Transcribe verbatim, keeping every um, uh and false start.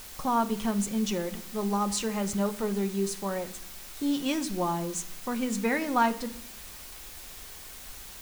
claw becomes injured, the lobster has no further use for it. He is wise, for his very life de-